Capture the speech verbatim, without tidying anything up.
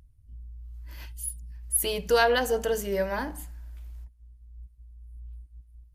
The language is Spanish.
Si tú hablas otros idiomas,